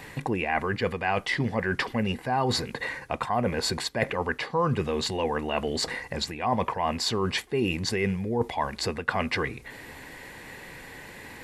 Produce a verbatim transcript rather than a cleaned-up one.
weekly average of about two hundred twenty thousand. Economists expect a return to those lower levels as the Omicron surge fades in more parts of the country.